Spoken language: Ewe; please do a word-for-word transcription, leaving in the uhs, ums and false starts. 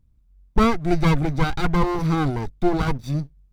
Kpe vlidzavlidza aɖewo hã le to la dzi.